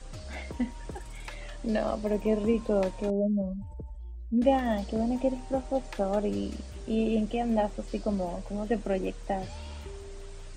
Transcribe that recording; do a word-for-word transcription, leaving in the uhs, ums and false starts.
No, pero qué rico, qué bueno. Mira, qué bueno que eres profesor y, y en qué andas así como, cómo te proyectas.